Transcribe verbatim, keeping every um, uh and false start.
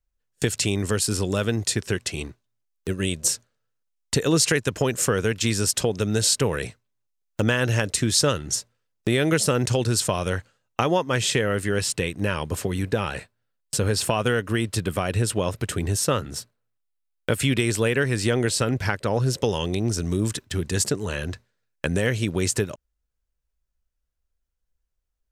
fifteen, verses eleven to thirteen. It reads, "To illustrate the point further, Jesus told them this story. A man had two sons. The younger son told his father, 'I want my share of your estate now before you die.' So his father agreed to divide his wealth between his sons. A few days later, his younger son packed all his belongings and moved to a distant land, and there he wasted all.